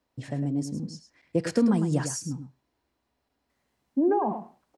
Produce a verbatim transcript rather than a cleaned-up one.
feminismus? Jak v tom mají jasno? No,